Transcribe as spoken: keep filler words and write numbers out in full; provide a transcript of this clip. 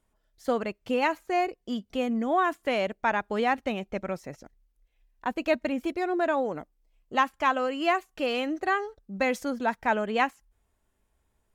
sobre qué hacer y qué no hacer para apoyarte en este proceso. Así que el principio número uno, las calorías que entran versus las calorías